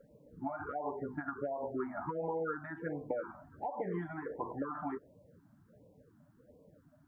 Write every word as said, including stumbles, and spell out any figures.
what I would consider probably a homeowner edition, but I've been using it for commercially